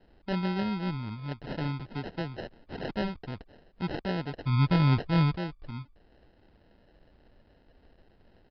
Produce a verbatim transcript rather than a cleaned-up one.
and the young woman had found herself startled and stared at him with eyes wide open.